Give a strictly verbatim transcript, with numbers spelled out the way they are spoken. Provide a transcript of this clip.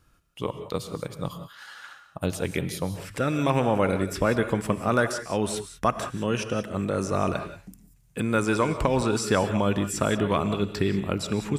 So, das vielleicht noch als Ergänzung. Dann machen wir mal weiter. Die zweite kommt von Alex aus Bad Neustadt an der Saale. In der Saisonpause ist ja auch mal die Zeit, über andere Themen als nur Fußball